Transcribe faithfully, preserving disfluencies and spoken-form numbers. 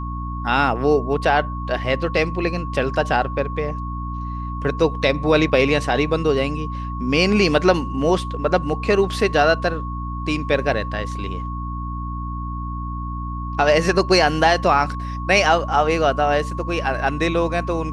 हाँ, वो वो चार है तो टेम्पू, लेकिन चलता चार पैर पे है। फिर तो टेम्पू वाली पहेलियां सारी बंद हो जाएंगी। मेनली मतलब मोस्ट मतलब मुख्य रूप से ज्यादातर तीन पैर का रहता है इसलिए। अब ऐसे तो कोई अंधा है तो आंख नहीं। अब अब एक बताओ, ऐसे तो कोई अ- अंधे लोग हैं तो